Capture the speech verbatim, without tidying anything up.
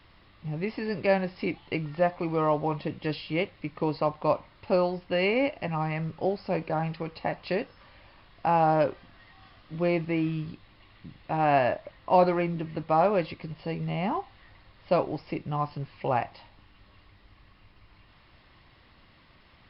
Now this isn't going to sit exactly where I want it just yet because I've got pearls there, and I am also going to attach it uh, where the uh, either end of the bow, as you can see now, so it will sit nice and flat.